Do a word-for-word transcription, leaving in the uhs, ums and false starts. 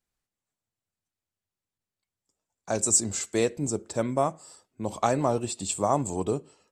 Als es im späten September noch einmal richtig warm wurde,